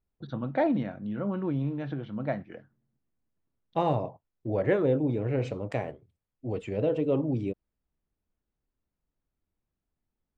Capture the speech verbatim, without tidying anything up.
什么概念啊？你认为露营应该是个什么感觉？哦，我认为露营是什么概念？我觉得这个露营。